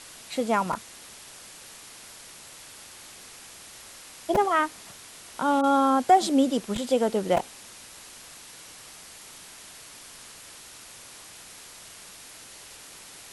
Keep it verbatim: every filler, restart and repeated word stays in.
是这样吗？真的吗？呃，但是谜底不是这个，对不对？